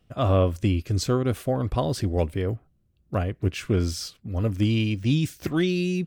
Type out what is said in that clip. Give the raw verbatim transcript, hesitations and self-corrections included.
of the conservative foreign policy worldview, right, which was one of the the three